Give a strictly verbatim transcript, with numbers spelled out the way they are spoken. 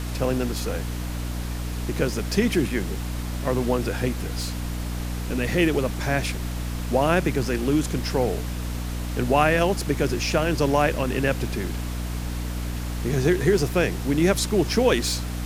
telling them to say. Because the teachers union are the ones that hate this. And they hate it with a passion. Why? Because they lose control. And why else? Because it shines a light on ineptitude. Because here, here's the thing. When you have school choice,